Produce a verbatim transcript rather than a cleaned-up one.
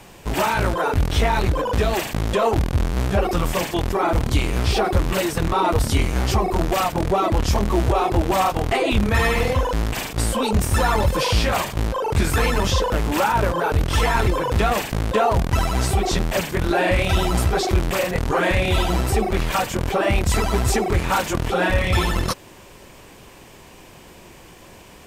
Ride around Cali with dope, dope. Pedal to the floor, full throttle, yeah. Shotgun blazing models, yeah. Trunk a wobble, wobble, trunk a wobble, wobble. Hey man, sweet and sour for sure. Cause ain't no shit like ride around in Cali with dope, dope. Switching every lane, especially when it rains. Two big hydroplane, triple two big hydroplane.